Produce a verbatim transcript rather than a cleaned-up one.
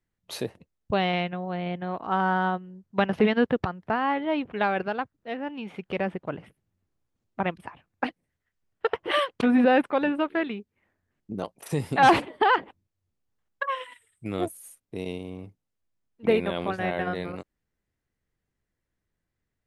Sí. Bueno, bueno, am, bueno, estoy viendo tu pantalla y la verdad la, esa ni siquiera sé cuál es, para empezar. ¿Tú sí sabes cuál es esa peli? No. No sé. De ahí Bueno, no vamos a pone, no, darle, no. ¿no?